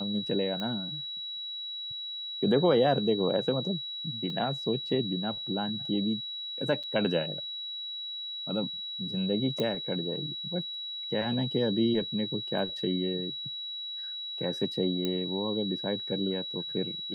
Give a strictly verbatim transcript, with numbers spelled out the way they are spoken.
नहीं चलेगा ना। कि देखो यार, देखो ऐसे मतलब बिना सोचे बिना प्लान किए भी ऐसा कट जाएगा। मतलब जिंदगी क्या है, कट जाएगी। बट क्या है ना कि अभी अपने को क्या चाहिए, कैसे चाहिए, वो अगर डिसाइड कर लिया तो फिर